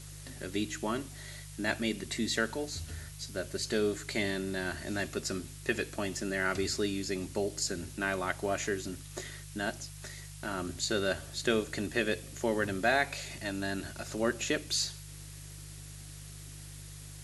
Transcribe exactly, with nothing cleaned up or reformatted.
of each one, and that made the two circles so that the stove can, uh, and I put some pivot points in there, obviously using bolts and nylock washers and nuts, um, so the stove can pivot forward and back, and then athwart ships.